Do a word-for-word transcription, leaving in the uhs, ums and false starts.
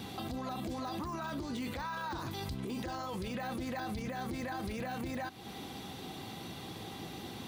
Pula, pula pro lado de cá. Então vira, vira, vira, vira, vira, vira.